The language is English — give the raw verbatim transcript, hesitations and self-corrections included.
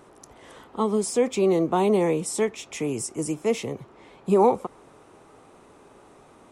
Although searching in binary search trees is efficient, you won't find